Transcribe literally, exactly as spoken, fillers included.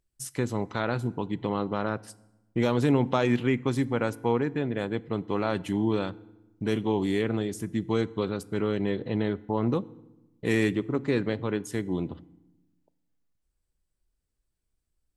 que son caras, un poquito más baratas. Digamos, en un país rico, si fueras pobre, tendrías de pronto la ayuda del gobierno y este tipo de cosas, pero en el, en el fondo, eh, yo creo que es mejor el segundo.